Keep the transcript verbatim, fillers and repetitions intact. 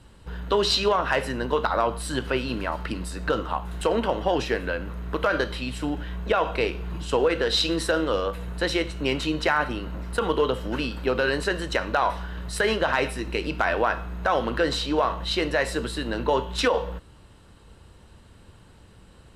都希望孩子能够打到自费疫苗，品质更好。总统候选人不断的提出要给所谓的新生儿这些年轻家庭这么多的福利，有的人甚至讲到生一个孩子给一百万，但我们更希望现在是不是能够就